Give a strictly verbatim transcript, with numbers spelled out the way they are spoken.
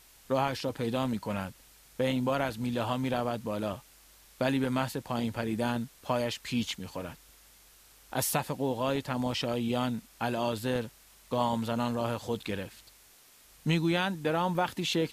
راهش را پیدا می کند و این بار از میله ها می رود بالا، ولی به محض پایین پریدن پایش پیچ می خورد. از صف قوقای تماشاییان العاذر گام زنان راه خود گرفت. میگویند درام وقتی شکل